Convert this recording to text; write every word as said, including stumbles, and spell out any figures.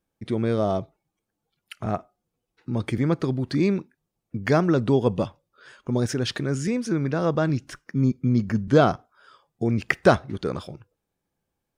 הייתי אומר, המרכיבים התרבותיים גם לדור הבא. כלומר, אצל אשכנזים זה במידה רבה נגדע, או נקטע יותר נכון.